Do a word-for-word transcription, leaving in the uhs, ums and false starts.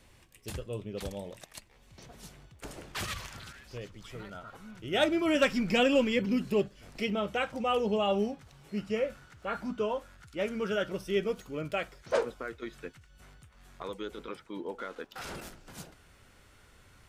To, to mi to pomohlo. To je pičovina. Jak mi môže takým Galilom jebnúť do... Keď mám takú malú hlavu, víte, takúto, jak mi môže dať proste jednotku, len tak. Môžeme spraviť to isté. Ale bude to trošku okáteť.